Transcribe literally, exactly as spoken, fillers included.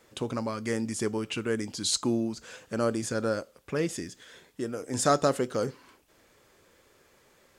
talking about getting disabled children into schools and all these other places. You know, in South Africa,